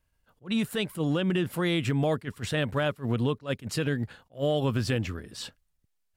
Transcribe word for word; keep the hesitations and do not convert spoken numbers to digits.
What do you think the limited free agent market for Sam Bradford would look like considering all of his injuries?